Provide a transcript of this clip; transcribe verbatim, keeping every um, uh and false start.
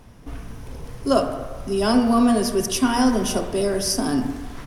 Look, the young woman is with child and shall bear a son,